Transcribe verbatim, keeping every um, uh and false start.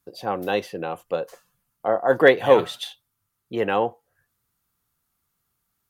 sound nice enough, but are, are great hosts, yeah. you know?